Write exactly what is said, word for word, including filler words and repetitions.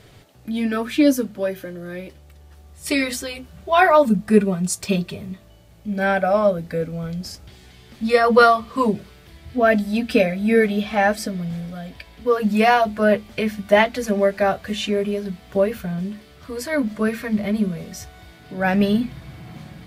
You know she has a boyfriend, right? Seriously, why are all the good ones taken? Not all the good ones. Yeah, well, who? Why do you care? You already have someone you like. Well, yeah, but if that doesn't work out because she already has a boyfriend. Who's her boyfriend anyways? Remy.